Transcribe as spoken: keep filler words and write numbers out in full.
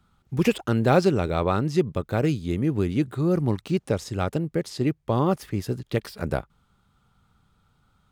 بہٕ چھس اندازٕ لگاوان ز بہٕ کرٕ ییٚمہ ؤریہ غیر ملکی ترسیلاتن پیٹھ صرف پانژھ فی صد ٹیکس ادا